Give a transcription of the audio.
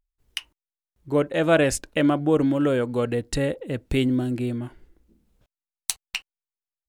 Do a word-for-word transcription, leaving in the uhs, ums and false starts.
Got Everest ema bor moloyo gode te e piny mangima.